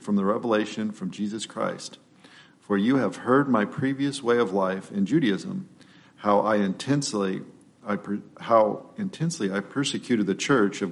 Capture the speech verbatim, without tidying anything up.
from the revelation from Jesus Christ. For you have heard my previous way of life in Judaism, how I intensely, I per, how intensely I persecuted the church of